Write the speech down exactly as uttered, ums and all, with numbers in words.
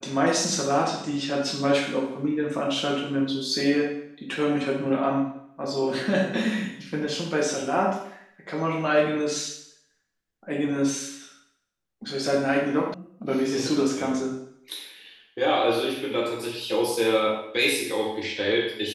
Die meisten Salate, die ich halt zum Beispiel auf Familienveranstaltungen so sehe, die tören mich halt null an. Also ich finde schon bei Salat, da kann man schon ein eigenes, eigenes, wie soll ich sagen, eine eigene Locken. Oder wie siehst du das Ganze? Ja, also ich bin da tatsächlich auch sehr basic aufgestellt. Ich